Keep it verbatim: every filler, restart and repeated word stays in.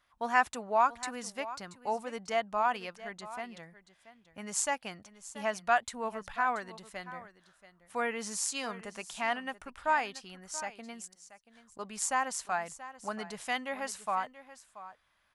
will have to walk to his victim over the dead body of her defender. In the second, he has but to overpower the defender, for it is assumed that the canon of propriety in the second instance will be satisfied when the defender has fought